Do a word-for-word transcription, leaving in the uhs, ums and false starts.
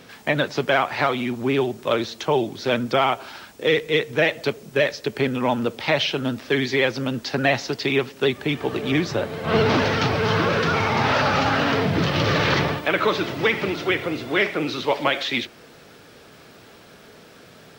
and it's about how you wield those tools. And uh, it, it, that de- that's dependent on the passion, enthusiasm and tenacity of the people that use it. And of course it's weapons, weapons, weapons is what makes these